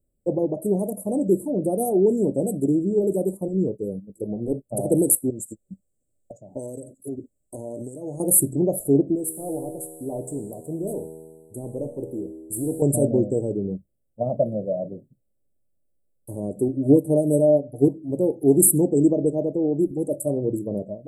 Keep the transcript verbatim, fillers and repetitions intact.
तो बाकी वहाँ का खाना मैं देखा हूँ, ज्यादा वो नहीं होता है ना, ग्रेवी वाले ज्यादा खाने नहीं होते हैं, मतलब हमने जहाँ तक मैं एक्सपीरियंस की। और और मेरा वहाँ का सिक्किम का फेवरेट प्लेस था वहाँ का लाचुन। लाचुन गए हो, जहाँ बर्फ पड़ती है, जीरो पॉइंट फाइव बोलते हैं दोनों, वहाँ पर नहीं गया अभी। हाँ तो वो थोड़ा मेरा बहुत, मतलब वो भी स्नो पहली बार देखा था, तो वो भी बहुत अच्छा मेमोरीज बना था।